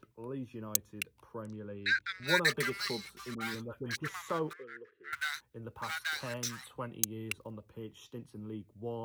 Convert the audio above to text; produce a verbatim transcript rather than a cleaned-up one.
Leeds United, Premier League, one of the biggest clubs in England. They've been just so unlucky in the past ten, twenty years on the pitch, stints in League One.